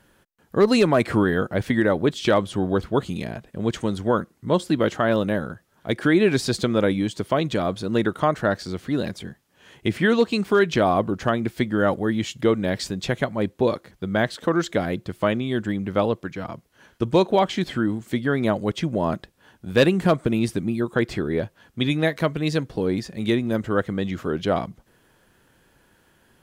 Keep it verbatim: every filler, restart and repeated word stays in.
Early in my career, I figured out which jobs were worth working at and which ones weren't, mostly by trial and error. I created a system that I used to find jobs and later contracts as a freelancer. If you're looking for a job or trying to figure out where you should go next, then check out my book, The Max Coder's Guide to Finding Your Dream Developer Job. The book walks you through figuring out what you want, vetting companies that meet your criteria, meeting that company's employees, and getting them to recommend you for a job.